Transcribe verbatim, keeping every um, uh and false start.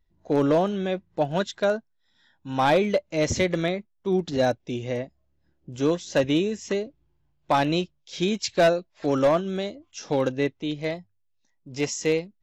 colon में पहुंचकर mild acid में टूट जाती है, जो शरीर से पानी खींचकर कोलोन में छोड़ देती है, जिससे